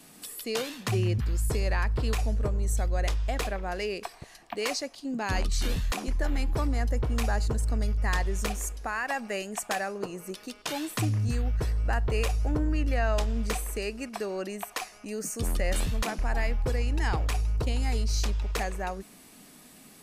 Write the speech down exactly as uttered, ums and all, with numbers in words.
Seu dedo, será que o compromisso agora é pra valer? Deixa aqui embaixo e também comenta aqui embaixo nos comentários uns parabéns para a Luíse, que conseguiu bater um milhão de seguidores e o sucesso não vai parar aí por aí não. Quem aí shippa o casal